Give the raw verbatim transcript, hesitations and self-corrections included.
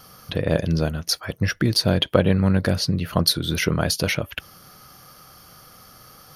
konnte er in seiner zweiten Spielzeit bei den Monegassen die französische Meisterschaft.